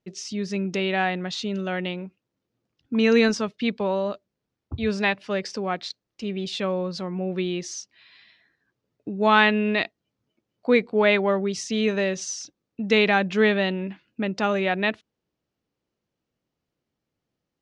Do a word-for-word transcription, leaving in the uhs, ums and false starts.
it's using data and machine learning. Millions of people use Netflix to watch T V shows or movies. One quick way where we see this data-driven mentality at Netflix